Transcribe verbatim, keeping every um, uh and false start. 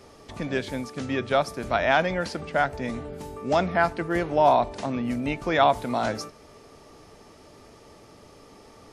Conditions can be adjusted by adding or subtracting one half degree of loft on the uniquely optimized